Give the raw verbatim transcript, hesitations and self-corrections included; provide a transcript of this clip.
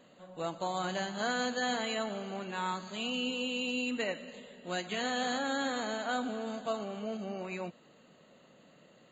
وقال هذا يوم عصيب وجاءه قومه يهرعون